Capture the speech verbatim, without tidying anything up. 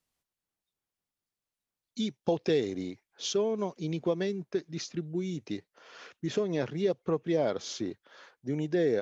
I poteri sono iniquamente distribuiti. Bisogna riappropriarsi di un'idea